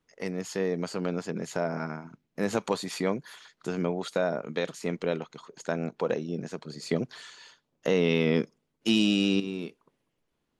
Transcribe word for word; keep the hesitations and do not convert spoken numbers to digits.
en ese, más o menos en esa, en esa posición. Entonces me gusta ver siempre a los que ju- están por ahí en esa posición. Eh, y